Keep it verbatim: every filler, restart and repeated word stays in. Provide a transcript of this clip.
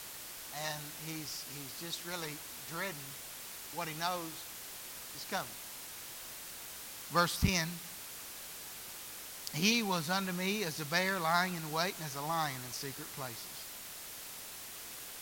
and he's he's just really dreading what he knows is coming. Verse ten. He was unto me as a bear lying in wait, and as a lion in secret places.